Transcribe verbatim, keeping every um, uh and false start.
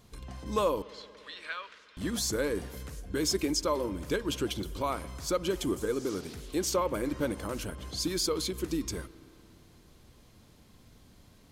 Lowe's. We help. You save. Basic install only. Date restrictions apply. Subject to availability. Installed by independent contractors. See associate for detail.